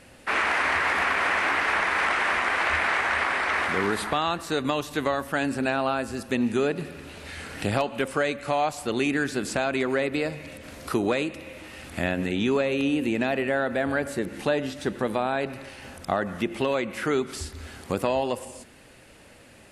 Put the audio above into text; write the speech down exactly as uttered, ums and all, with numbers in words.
The response of most of our friends and allies has been good. To help defray costs, the leaders of Saudi Arabia, Kuwait, and the U A E, the United Arab Emirates, have pledged to provide our deployed troops with all the